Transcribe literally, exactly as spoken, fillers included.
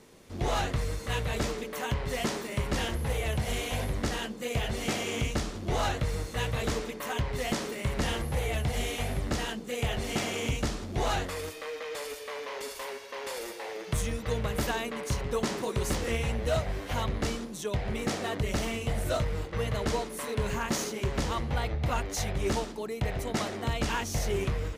What? 中指立ってってなんでやねんなんでやねん What? 中指立ってってなんでやねんなんでやねん What? じゅうごまん在日どんこよステンド半民族みんなで Hands up When I walk through the橋I'm like バッチギ誇りで止まんない足